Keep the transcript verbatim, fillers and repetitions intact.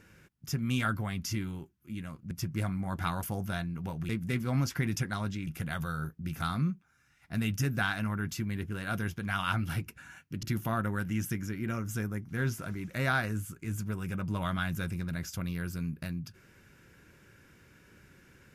to me, are going to, you know, to become more powerful than what we, they've, they've almost created technology could ever become. And they did that in order to manipulate others. But now I'm like a bit too far to where these things are, you know what I'm saying? Like there's, I mean, A I is, is really going to blow our minds, I think, in the next twenty years. And, and